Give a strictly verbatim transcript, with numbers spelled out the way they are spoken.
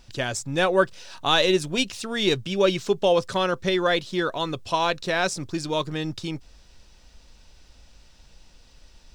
Podcast Network. Uh, it is week three of B Y U football with Connor Pay right here on the podcast, and please welcome in team